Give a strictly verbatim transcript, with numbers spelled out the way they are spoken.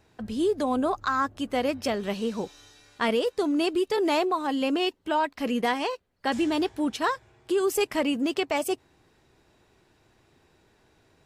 अभी दोनों आग की तरह जल रहे हो। अरे तुमने भी तो नए मोहल्ले में एक प्लॉट खरीदा है, कभी मैंने पूछा कि उसे खरीदने के पैसे